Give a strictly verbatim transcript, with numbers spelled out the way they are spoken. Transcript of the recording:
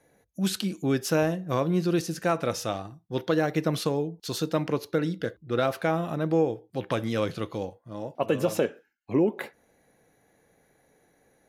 Úzký ulice, hlavní turistická trasa, odpadáky tam jsou, co se tam procpe líp, jak dodávka, anebo odpadní elektrokolo. Jo? A teď zase hluk.